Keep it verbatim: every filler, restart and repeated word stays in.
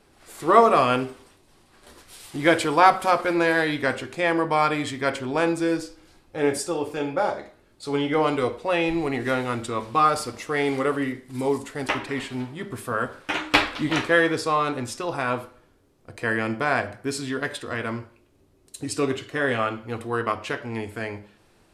throw it on. You got your laptop in there, you got your camera bodies, you got your lenses, and it's still a thin bag. So when you go onto a plane, when you're going onto a bus, a train, whatever mode of transportation you prefer, you can carry this on and still have a carry-on bag. This is your extra item. You still get your carry-on. You don't have to worry about checking anything.